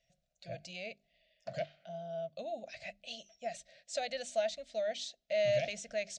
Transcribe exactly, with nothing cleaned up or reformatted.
Do okay. a D eight. Okay. Um, oh, I got eight. Yes. So I did a slashing flourish. Uh, okay. Basically, I